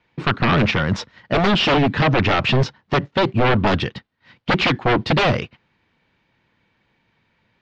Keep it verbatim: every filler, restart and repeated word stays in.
for car insurance, and we'll show you coverage options that fit your budget. Get your quote today